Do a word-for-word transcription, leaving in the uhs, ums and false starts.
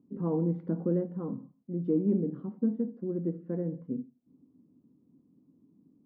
jibgħu nies ta' kull età li ġejjin minn ħafna setturi differenti.